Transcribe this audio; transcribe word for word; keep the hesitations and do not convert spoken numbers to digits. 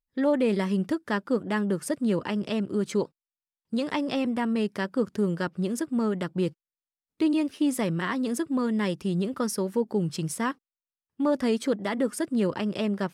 Lô đề là hình thức cá cược đang được rất nhiều anh em ưa chuộng. Những anh em đam mê cá cược thường gặp những giấc mơ đặc biệt. Tuy nhiên khi giải mã những giấc mơ này thì những con số vô cùng chính xác. Mơ thấy chuột đã được rất nhiều anh em gặp